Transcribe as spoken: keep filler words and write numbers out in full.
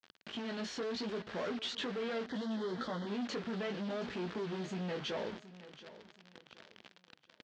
taking an assertive approach to reopening the economy to prevent more people losing their jobs.